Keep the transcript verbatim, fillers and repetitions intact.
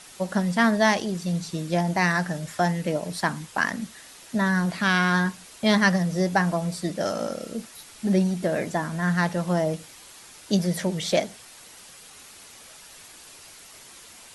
我可能像在疫情期间，大家可能分流上班，那他因为他可能是办公室的 leader 这样，那他就会一直出现。